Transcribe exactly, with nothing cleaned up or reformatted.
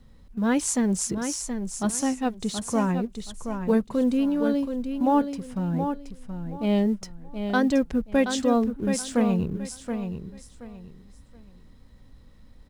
My senses, my senses as I have described, described were continually, were continually mortified, mortified and, and under perpetual, and under perpetual restraint. restraint.